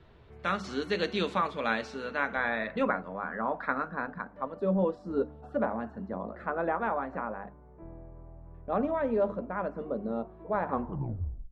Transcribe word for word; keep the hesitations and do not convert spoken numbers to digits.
当时这个 deal 放出来是大概六百多万，然后砍砍砍砍，他们最后是四百万成交了，砍了两百万下来。然后另外一个很大的成本呢，外行。